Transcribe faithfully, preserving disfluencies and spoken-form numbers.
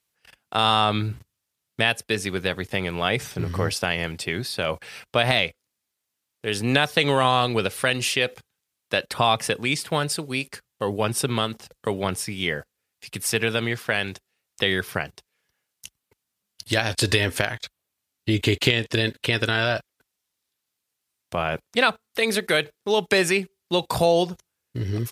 Um, Matt's busy with everything in life, and of mm-hmm. course I am too. So, but hey, there's nothing wrong with a friendship that talks at least once a week or once a month or once a year. If you consider them your friend, they're your friend. Yeah, it's a damn fact. You can't can't deny that. But, you know, things are good. A little busy, a little cold. Mm-hmm.